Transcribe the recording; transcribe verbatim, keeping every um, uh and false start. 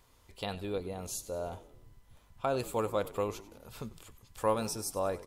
you can do against uh, highly fortified pro provinces like